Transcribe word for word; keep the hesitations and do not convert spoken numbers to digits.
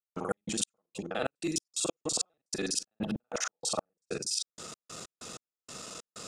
ranges from humanities, social sciences, and natural sciences.